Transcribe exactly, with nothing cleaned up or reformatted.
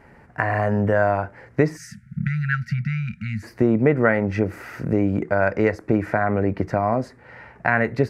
And uh, this, being an L T D, is the mid-range of the uh, E S P family guitars, and it just